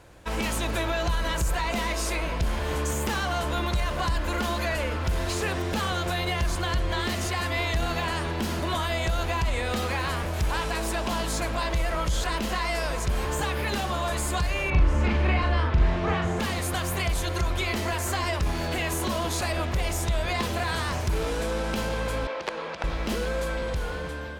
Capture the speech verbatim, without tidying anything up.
Если бы ты была настоящей, стала бы мне подругой, шептала бы нежно ночами юга, мой юга-юга. А так все больше по миру шатаюсь, захлебываюсь своим секретом, бросаюсь навстречу других, бросаю и слушаю песню ветра.